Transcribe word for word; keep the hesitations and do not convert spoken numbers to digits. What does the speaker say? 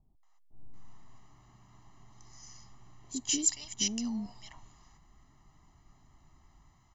счастливчики умер